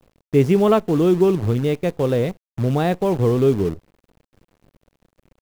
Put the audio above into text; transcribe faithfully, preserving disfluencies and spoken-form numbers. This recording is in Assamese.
তেজীমলা কলৈ গল ঘৈণীয়েকে কলে মোমায়েকৰ ঘৰলৈ গল।